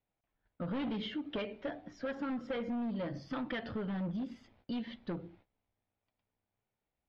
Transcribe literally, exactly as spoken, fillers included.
Rue des Chouquettes, soixante-seize mille cent quatre-vingt-dix Yvetot